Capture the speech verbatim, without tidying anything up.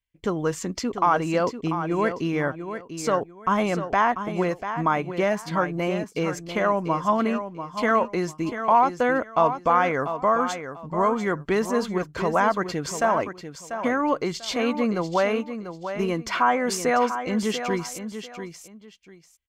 to listen to to audio listen to in audio your ear. Your ear. So your I am so back I with am back my with guest. Her my name guest. is Carol Mahoney. Carol is the Carol author, is the author of Buyer of First, Buyer Grow Your Business Grow your with business Collaborative, with Selling. Collaborative Selling. Carol is changing Carol the way the, way the entire, entire sales, sales industry. industry